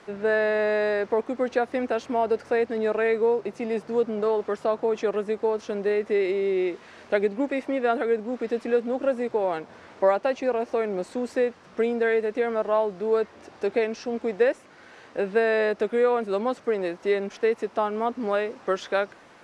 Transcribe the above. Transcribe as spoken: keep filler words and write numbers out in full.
Dhe por ky përqafim tashmë do të kthehet në një rregull i cili duhet ndodhë për sa kohë që rrezikohet shëndeti i target grupi i fëmijëve dhe target grupi të cilët nuk rrezikohen, por ata që i rrethojnë mësuesit, prindërit e tjerë me radhë duhet të kenë shumë kujdes dhe të krijohen, sidomos prindërit, të jenë mbështetësit tanë më të mëdhenj për shkak